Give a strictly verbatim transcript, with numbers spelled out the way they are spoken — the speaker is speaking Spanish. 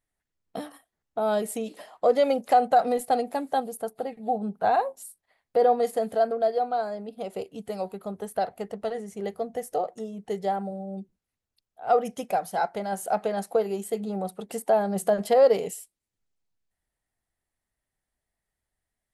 Ay, sí. Oye, me encanta, me están encantando estas preguntas, pero me está entrando una llamada de mi jefe y tengo que contestar. ¿Qué te parece si le contesto y te llamo ahoritica? O sea, apenas, apenas cuelgue y seguimos porque están, están chéveres.